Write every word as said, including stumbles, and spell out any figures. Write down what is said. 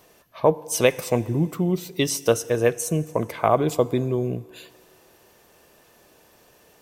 Hauptzweck von Bluetooth ist das Ersetzen von Kabelverbindungen.